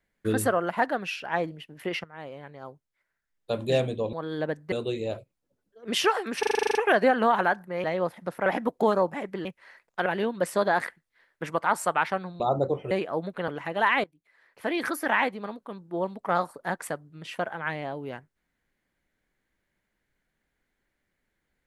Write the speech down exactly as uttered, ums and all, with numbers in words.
خسر ولا حاجه مش عادي، مش بيفرقش معايا يعني، او طب مش جامد والله. ولا بد رياضية يعني. مش روح مش روح رياضيه، اللي هو على قد ما هي لعيبه بحب اتفرج، بحب الكوره وبحب اللي اتفرج عليهم، بس هو ده اخري. مش بتعصب عشانهم بقى عندك روح رياضية. او ممكن ولا حاجه، لا عادي. الفريق خسر عادي، ما انا ممكن بكره هكسب، مش فارقه معايا قوي يعني.